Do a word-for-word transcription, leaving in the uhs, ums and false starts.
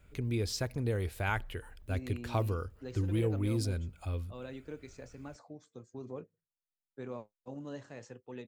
can be a secondary factor that could cover the real reason of